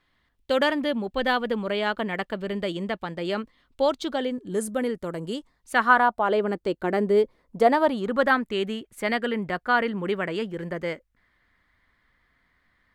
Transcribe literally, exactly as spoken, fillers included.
தொடர்ந்து முப்பதாவது முறையாக நடக்கவிருந்த இந்த பந்தயம் போர்ச்சுகலின் லிஸ்பனில் தொடங்கி, சஹாரா பாலைவனத்தைக் கடந்து ஜனவரி இருபதாம் தேதி செனகலின் டக்காரில் முடிவடைய இருந்தது.